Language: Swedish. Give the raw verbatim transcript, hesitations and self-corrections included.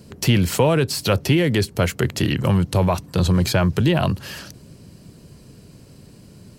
tillför ett strategiskt perspektiv, om vi tar vatten som exempel igen.